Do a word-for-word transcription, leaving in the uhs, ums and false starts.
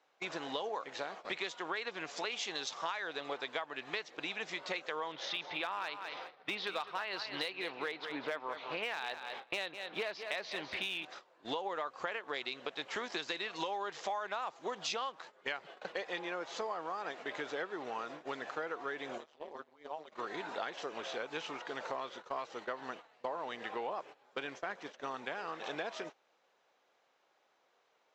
even lower. Exactly. Because the rate of inflation is higher than what the government admits, but even if you take their own C P I, these are the highest negative rates we've ever had. And yes, S and P lowered our credit rating, but the truth is they didn't lower it far enough. We're junk. Yeah, and, and you know, it's so ironic because everyone, when the credit rating was lowered, we all agreed, I certainly said, this was going to cause the cost of government borrowing to go up. But in fact, it's gone down, and that's in